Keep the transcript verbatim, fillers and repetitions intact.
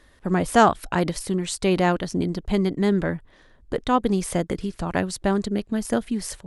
For myself, I'd have sooner stayed out as an independent member, but Daubeny said that he thought I was bound to make myself useful.